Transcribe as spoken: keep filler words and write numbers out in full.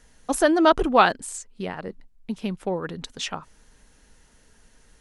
I'll send them up at once, he added, and came forward into the shop.